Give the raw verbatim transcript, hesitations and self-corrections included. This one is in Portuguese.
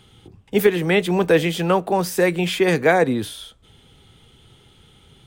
Infelizmente, muita gente não consegue enxergar isso.